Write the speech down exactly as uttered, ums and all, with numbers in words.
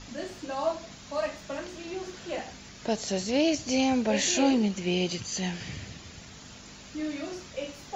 под созвездием большой медведицы.